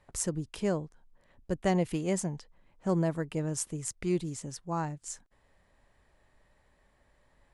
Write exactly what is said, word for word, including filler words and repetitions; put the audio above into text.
he'll be killed. But then if he isn't, he'll never give us these beauties as wives."